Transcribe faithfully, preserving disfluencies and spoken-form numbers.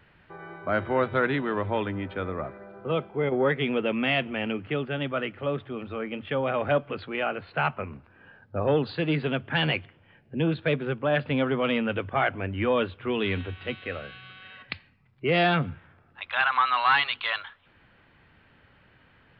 By four thirty, we were holding each other up. Look, we're working with a madman who kills anybody close to him so he can show how helpless we are to stop him. The whole city's in a panic. The newspapers are blasting everybody in the department, yours truly in particular. Yeah? I got him on the line again.